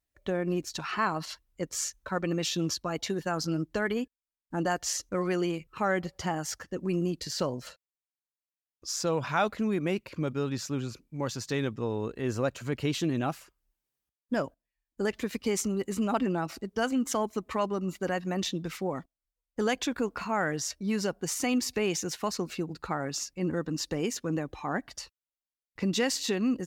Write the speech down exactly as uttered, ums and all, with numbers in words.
sector needs to halve its carbon emissions by two thousand thirty. And that's a really hard task that we need to solve. So how can we make mobility solutions more sustainable? Is electrification enough? No, electrification is not enough. It doesn't solve the problems that I've mentioned before. Electrical cars use up the same space as fossil-fueled cars in urban space when they're parked. Congestion is